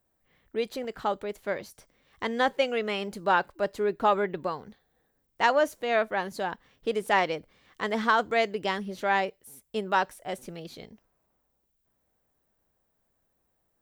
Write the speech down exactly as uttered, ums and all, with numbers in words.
reaching the culprit first, and nothing remained to Buck but to recover the bone. That was fair of Francois, he decided, and the half-breed began his rise in Buck's estimation.